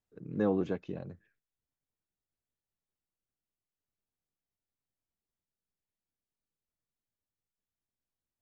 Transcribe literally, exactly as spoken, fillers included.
Ne olacak yani?